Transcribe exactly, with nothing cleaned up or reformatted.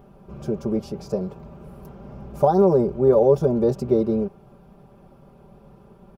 to, to which extent. Finally, we are also investigating